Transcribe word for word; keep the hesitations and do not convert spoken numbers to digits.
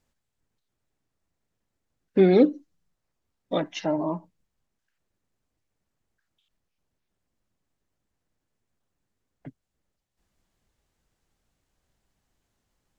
हम्म। अच्छा।